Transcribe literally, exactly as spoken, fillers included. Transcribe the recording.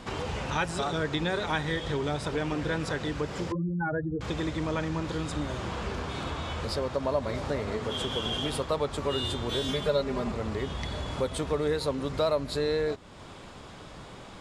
आज डिनर आहे ठेवला सगळ्या मंत्र्यांसाठी, बच्चू कडूंनी नाराजी व्यक्त केली की मला निमंत्रणच मिळालं. तसं होतं मला माहीत नाही आहे बच्चू कडू, मी स्वतः बच्चू कडूंशी बोलेन, मी त्याला निमंत्रण देईन. बच्चू कडू हे समजूतदार आमचे